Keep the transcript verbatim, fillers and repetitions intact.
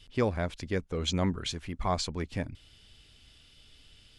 he'll have to get those numbers if he possibly can.